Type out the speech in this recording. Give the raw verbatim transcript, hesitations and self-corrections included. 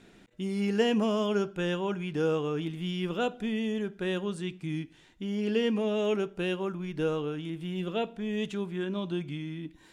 Il est mort le père au louis d'or, il vivra plus le père aux écus. Il est mort le père au louis d'or, il vivra plus au vieux nom de Gu.